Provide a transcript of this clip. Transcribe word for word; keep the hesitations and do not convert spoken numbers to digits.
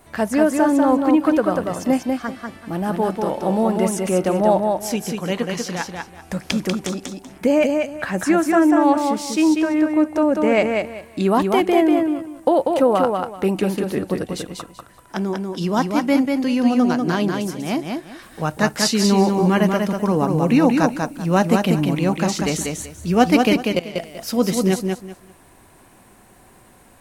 和代さんのお国言葉をですね、はいはい、学ぼうと思うんですけれども、ついてこれるかしら。ドキドキで、和代さんの出身ということで岩手弁を今日は勉強するということでしょうか。あの岩手弁というものがないんですね。私の生まれたところは盛岡、岩手県盛岡市です。岩手県ってそうですね、